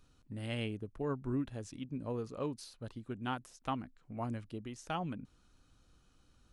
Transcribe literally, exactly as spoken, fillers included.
Nay, the poor brute has eaten all his oats, but he could not stomach one of Gibbey's salmon.